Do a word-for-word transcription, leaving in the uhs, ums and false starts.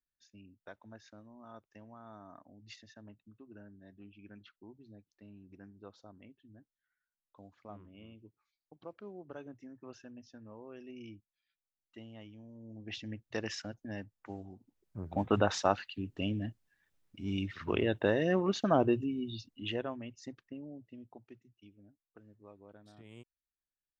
Assim, está começando a ter uma, um distanciamento muito grande, né, dos grandes clubes, né, que tem grandes orçamentos, né, como o Uhum. Flamengo. O próprio Bragantino que você mencionou, ele tem aí um investimento interessante, né, por Uhum. conta da S A F que ele tem, né, e foi Uhum. até evolucionário. Ele geralmente sempre tem um time competitivo, né, por exemplo, agora na, Sim.